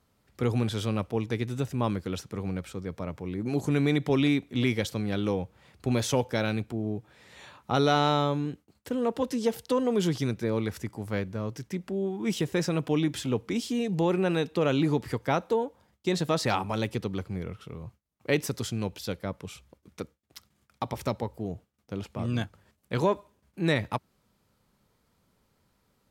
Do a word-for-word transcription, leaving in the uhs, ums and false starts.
προηγούμενη σεζόν απόλυτα, γιατί δεν τα θυμάμαι κιόλας στα προηγούμενα επεισόδια πάρα πολύ. Μου έχουν μείνει πολύ λίγα στο μυαλό που με σόκαραν ή που. Αλλά θέλω να πω ότι γι' αυτό νομίζω γίνεται όλη αυτή η κουβέντα. Ότι τύπου είχε θέσει ένα πολύ ψηλό πύχη, μπορεί να είναι τώρα λίγο πιο κάτω και είναι σε φάση α, μαλά και το Black Mirror, ξέρω. Έτσι θα το συνόψιζα κάπως. Από αυτά που ακούω, τέλος πάντων. Ναι. Εγώ, ναι.